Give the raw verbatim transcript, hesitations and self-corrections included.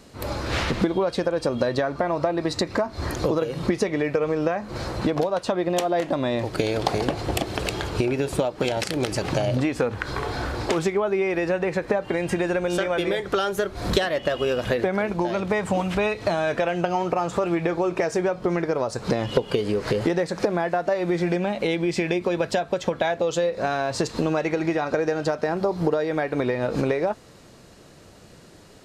तो बिल्कुल अच्छी तरह चलता है। जेल पेन होता है लिपस्टिक का, उधर पीछे ग्लिटर मिलता है। ये बहुत अच्छा बिकने वाला आइटम है। ओके ओके, ये भी दोस्तों आपको यहाँ से मिल सकता है। जी सर। उसी के बाद ये इरेजर देख सकते हैं आप, क्रेंस इरेजर मिलने वाली है। पेमेंट प्लान सर क्या रहता है कोई अगर पेमेंट गूगल पे, फोन पे, current account transfer, video call, कैसे भी आप पेमेंट करवा सकते हैं। ओके जी ओके। ये देख सकते हैं मैट आता है एबीसीडी में। एबीसीडी कोई बच्चा आपका छोटा है तो उसे न्यूमेरिकल की जानकारी देना चाहते हैं तो पूरा ये मैट मिलेगा मिलेगा